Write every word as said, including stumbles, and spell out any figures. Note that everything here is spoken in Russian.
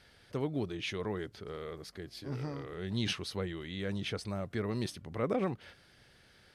этого года еще роет, э, так сказать, э, uh-huh. нишу свою, и они сейчас на первом месте по продажам.